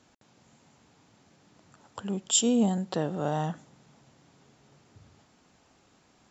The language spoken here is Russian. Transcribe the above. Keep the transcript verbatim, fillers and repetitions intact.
включи нтв